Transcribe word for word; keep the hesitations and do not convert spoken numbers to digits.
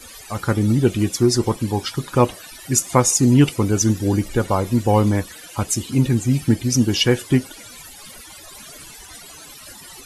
Akademie der Diözese Rottenburg-Stuttgart ist fasziniert von der Symbolik der beiden Bäume, hat sich intensiv mit diesen beschäftigt